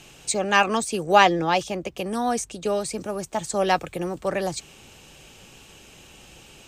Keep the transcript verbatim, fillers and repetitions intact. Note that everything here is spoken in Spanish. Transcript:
relacionarnos igual, ¿no? Hay gente que no, es que yo siempre voy a estar sola porque no me puedo relacionar